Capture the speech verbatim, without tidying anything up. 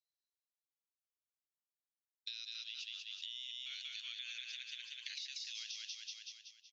Exatamente. E, mano, tem uma galera que não quer cachaça.